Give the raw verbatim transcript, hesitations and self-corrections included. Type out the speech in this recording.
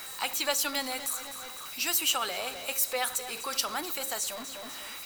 Activation bien-être. Je suis Shirley, experte et coach en manifestation.